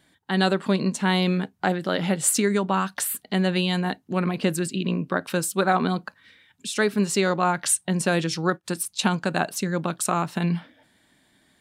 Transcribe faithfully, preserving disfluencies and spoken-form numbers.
Another point in time, I would like had a cereal box in the van that one of my kids was eating breakfast without milk, straight from the cereal box. And so I just ripped a chunk of that cereal box off and